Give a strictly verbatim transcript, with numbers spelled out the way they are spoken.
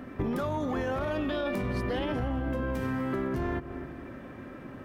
know we understand.